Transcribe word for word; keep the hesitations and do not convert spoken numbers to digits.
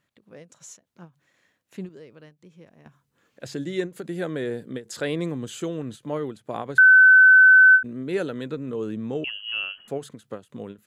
det kunne være interessant at finde ud af, hvordan det her er. Altså lige inden for det her med, med træning og motion, småøvelse på arbejds, mere eller mindre noget imod forskningsspørgsmål.